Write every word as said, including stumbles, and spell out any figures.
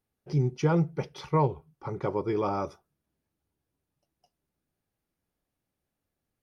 injan betrol pan gafodd ei ladd.